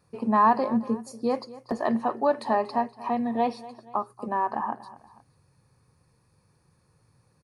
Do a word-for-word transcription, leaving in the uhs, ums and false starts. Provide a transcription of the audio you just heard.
Gnade impliziert, dass ein Verurteilter kein Recht auf Gnade hat.